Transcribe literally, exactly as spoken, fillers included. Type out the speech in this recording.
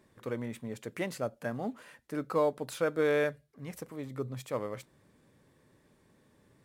które mieliśmy jeszcze pięć lat temu, tylko potrzeby, nie chcę powiedzieć godnościowe, właśnie